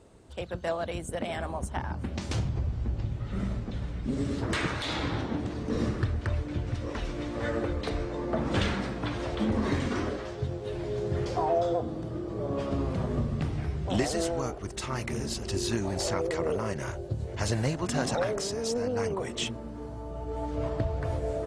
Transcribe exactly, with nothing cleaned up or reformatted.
capabilities that animals have. Liz's work with tigers at a zoo in South Carolina has enabled her to access their language.